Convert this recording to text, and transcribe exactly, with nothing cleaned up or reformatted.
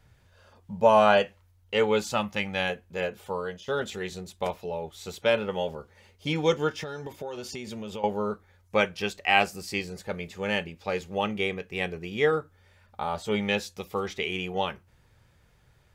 But it was something that, that for insurance reasons, Buffalo suspended him over. He would return before the season was over, but just as the season's coming to an end. He plays one game at the end of the year, uh, so he missed the first eighty-one.